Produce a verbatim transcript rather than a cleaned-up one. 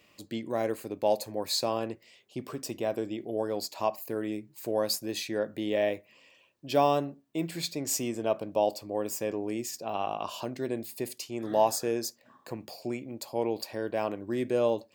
beat writer for the Baltimore Sun. He put together the Orioles top thirty for us this year at B A. John, interesting season up in Baltimore to say the least. Uh, one hundred fifteen losses, complete and total teardown and rebuild.